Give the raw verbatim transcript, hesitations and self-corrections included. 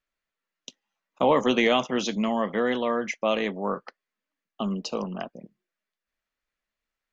However, the authors ignore a very large body of work on tone mapping.